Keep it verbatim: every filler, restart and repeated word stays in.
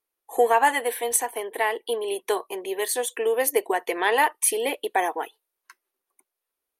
Jugaba de defensa central y militó en diversos clubes de Guatemala, Chile y Paraguay.